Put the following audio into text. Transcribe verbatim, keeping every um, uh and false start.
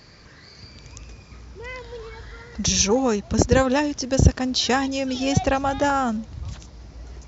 джой поздравляю тебя с окончанием есть рамадан